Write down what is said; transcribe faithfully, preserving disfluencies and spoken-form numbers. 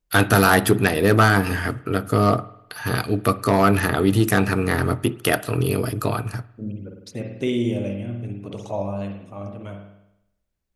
อันตรายจุดไหนได้บ้างนะครับแล้วก็หาอุปกรณ์หาวิธีการทำงานมาปิดแก็ปตรงนี้เอาไว้ก่อนครับมีแบบเซฟตี้อะไรเงี้ยเป็นโปรโตคอลอะไรของเขาใช่ไหม